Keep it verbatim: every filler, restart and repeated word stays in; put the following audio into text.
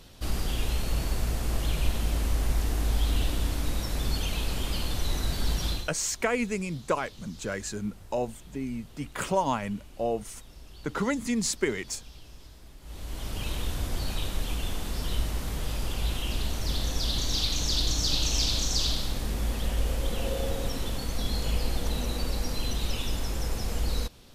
A scathing indictment, Jason, of the decline of the Corinthian spirit.